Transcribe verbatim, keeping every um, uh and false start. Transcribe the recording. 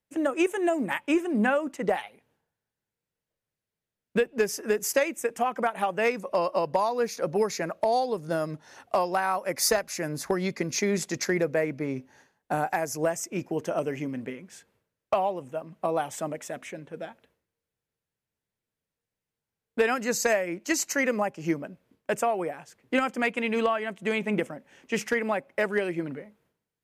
even know, even know, even know today that, this, that states that talk about how they've uh, abolished abortion, all of them allow exceptions where you can choose to treat a baby uh, as less equal to other human beings. All of them allow some exception to that. They don't just say, just treat them like a human. That's all we ask. You don't have to make any new law. You don't have to do anything different. Just treat them like every other human being.